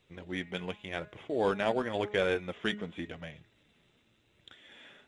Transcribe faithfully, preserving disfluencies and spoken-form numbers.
that we've been looking at it before. Now we're going to look at it in the frequency domain.